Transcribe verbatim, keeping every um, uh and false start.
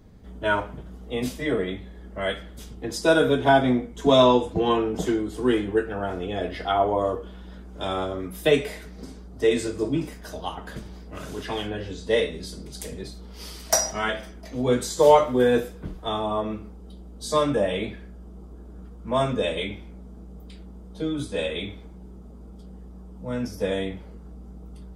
Now, in theory, right, instead of it having twelve, one, two, three written around the edge, our um, fake days of the week clock, right, which only measures days in this case, all right, would start with um, Sunday, Monday, Tuesday, Wednesday,